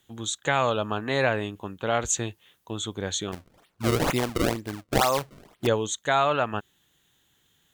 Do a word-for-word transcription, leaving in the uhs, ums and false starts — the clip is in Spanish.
buscado la manera de encontrarse con su creación. Siempre ha intentado y ha buscado la manera